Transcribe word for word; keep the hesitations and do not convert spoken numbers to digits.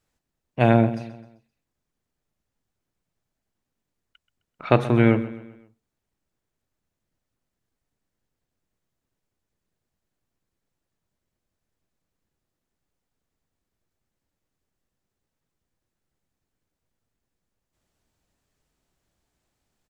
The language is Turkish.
Evet, katılıyorum.